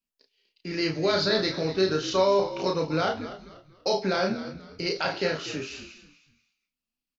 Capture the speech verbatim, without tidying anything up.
Il est voisin des comtés de Sør-Trøndelag, Oppland et Akershus.